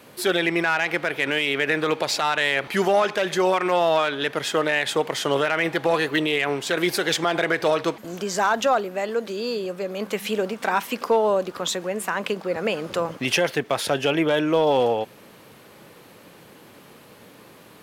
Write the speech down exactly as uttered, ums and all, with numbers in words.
Eliminare, anche perché noi, vedendolo passare più volte al giorno, le persone sopra sono veramente poche, quindi è un servizio che secondo me andrebbe tolto. Un disagio a livello di ovviamente filo di traffico, di conseguenza anche inquinamento. Di certo il passaggio a livello